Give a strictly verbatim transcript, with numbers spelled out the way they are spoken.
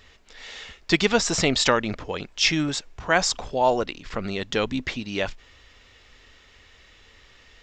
To give us the same starting point, choose Press Quality from the Adobe P D F.